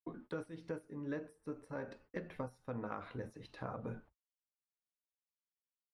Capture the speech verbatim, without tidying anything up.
dass ich das in letzter Zeit etwas vernachlässigt habe.